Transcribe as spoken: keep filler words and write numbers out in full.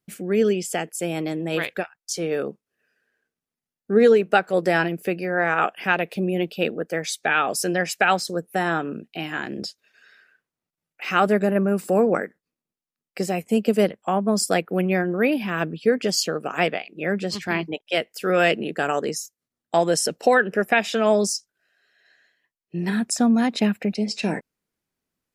really sets in and they've right. got to really buckle down and figure out how to communicate with their spouse and their spouse with them and how they're going to move forward. Because I think of it almost like when you're in rehab, you're just surviving. You're just mm-hmm. trying to get through it. And you've got all these, all the support and professionals. Not so much after discharge.